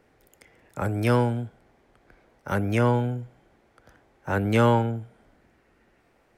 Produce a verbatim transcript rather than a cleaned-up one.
안녕, 안녕, 안녕.